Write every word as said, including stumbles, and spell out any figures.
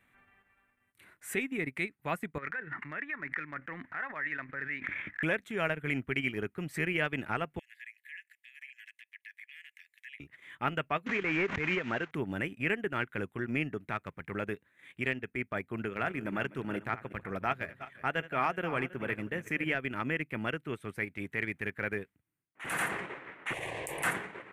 செய்தி அறிக்கை வாசிப்பவர்கள் மரியா மைக்கேல் மற்றும் அறவாழி லம்பர்தி. கிளர்ச்சியாளர்களின் பிடியில் இருக்கும் சிரியாவின் அலப்போ நகரின் கிழக்கு பகுதியில் நடத்தப்பட்ட விமான தாக்குதலில் அந்த பகுதியிலேயே பெரிய மருத்துவமனை இரண்டு நாட்களுக்குள் மீண்டும் தாக்கப்பட்டுள்ளது. இரண்டு பீப்பாய் குண்டுகளால் இந்த மருத்துவமனை தாக்கப்பட்டுள்ளதாக அதற்கு ஆதரவு அளித்து வருகின்ற சிரியாவின் அமெரிக்க மருத்துவ சொசைட்டி தெரிவித்திருக்கிறது.